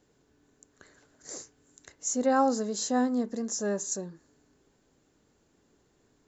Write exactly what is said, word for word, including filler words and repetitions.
сериал завещание принцессы